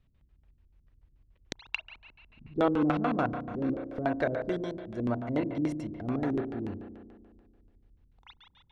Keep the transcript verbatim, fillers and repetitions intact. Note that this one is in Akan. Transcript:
John Mahama de Frank Afeni de ma N D C amanyɔkuo.